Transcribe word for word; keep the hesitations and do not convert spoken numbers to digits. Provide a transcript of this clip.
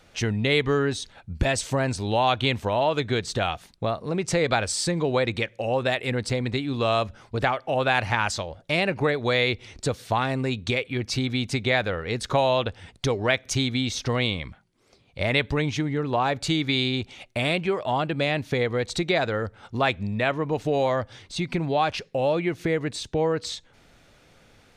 It's your neighbors, best friends log in for all the good stuff. Well, let me tell you about a single way to get all that entertainment that you love without all that hassle, and a great way to finally get your T V together. It's called DirecTV Stream. And it brings you your live T V and your on-demand favorites together like never before, so you can watch all your favorite sports